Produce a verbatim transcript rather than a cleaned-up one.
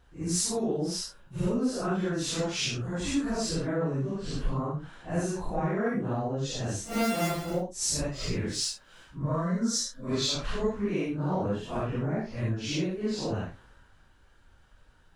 In schools, those under instruction are too customarily looked upon as acquiring knowledge as inactive spectators, minds which appropriate knowledge by direct energy of intellect.